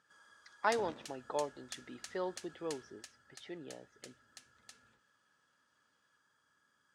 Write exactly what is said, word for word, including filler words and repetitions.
I want my garden to be filled with roses, petunias, and